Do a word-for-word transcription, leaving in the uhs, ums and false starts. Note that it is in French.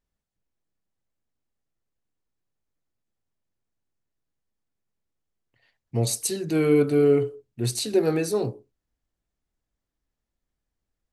Mon style de, de... Le style de ma maison.